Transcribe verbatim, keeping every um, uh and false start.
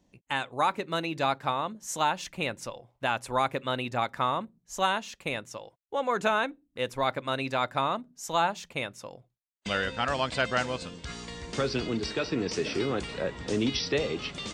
at rocketmoney.com slash cancel. That's rocketmoney.com slash cancel. One more time, it's rocketmoney.com slash cancel. Larry O'Connor alongside Brian Wilson. The President, when discussing this issue at, at, in each stage,